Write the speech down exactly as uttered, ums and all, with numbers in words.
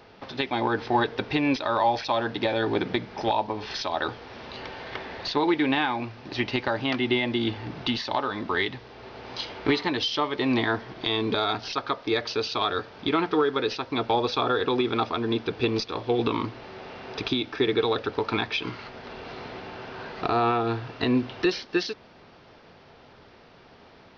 to take my word for it, the pins are all soldered together with a big glob of solder. So what we do now is we take our handy dandy desoldering braid and we just kind of shove it in there and uh, suck up the excess solder. You don't have to worry about it sucking up all the solder, it'll leave enough underneath the pins to hold them to keep, create a good electrical connection. Uh, and this, this is